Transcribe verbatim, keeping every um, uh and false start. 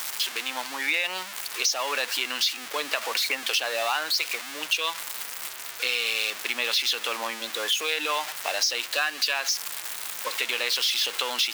venimos muy bien. Esa obra tiene un cincuenta por ciento ya de avance, que es mucho. Eh, primero se hizo todo el movimiento de suelo para seis canchas. Posterior a eso se hizo todo un sistema